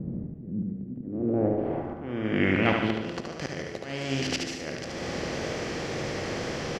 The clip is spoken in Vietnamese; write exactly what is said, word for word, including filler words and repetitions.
nó là lòng có thể quay